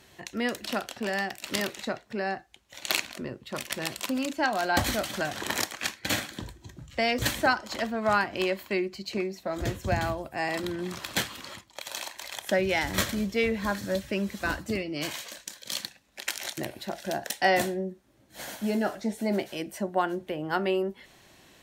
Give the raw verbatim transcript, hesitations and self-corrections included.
Milk chocolate, milk chocolate, milk chocolate. Can you tell I like chocolate? There's such a variety of food to choose from as well. Um, so yeah, if you do have a think about doing it, milk chocolate, um, you're not just limited to one thing. I mean,